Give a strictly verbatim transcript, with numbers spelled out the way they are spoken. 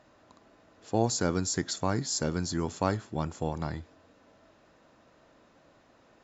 four seven six five seven zero five one four nine